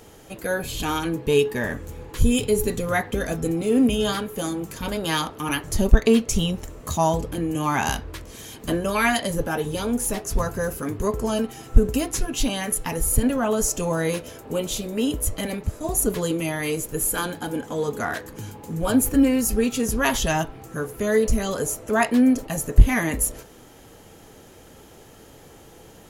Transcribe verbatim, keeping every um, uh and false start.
Filmmaker Sean Baker. He is the director of the new Neon film coming out on October eighteenth called Anora. Anora is about a young sex worker from Brooklyn who gets her chance at a Cinderella story when she meets and impulsively marries the son of an oligarch. Once the news reaches Russia, her fairy tale is threatened as the parents